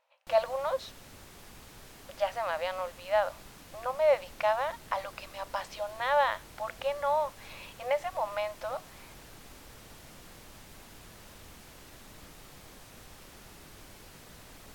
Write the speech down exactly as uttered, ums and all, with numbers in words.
que algunos ya se me habían olvidado. No me dedicaba a lo que me apasionaba. ¿Por qué no? En ese momento